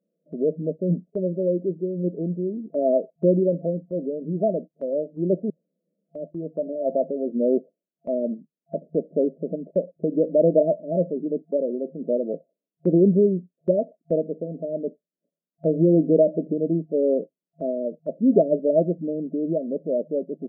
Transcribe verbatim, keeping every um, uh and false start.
with missing some of the Lakers game with injury. Uh, thirty-one points per game. He's on a tear. He looked happy or something. I thought there was no um, extra place for him to, to get better, but honestly, he looks better. He looks incredible. So the injury sucks, but at the same time, it's a really good opportunity for uh, a few guys, but I'll just name Davion Mitchell. I feel like this is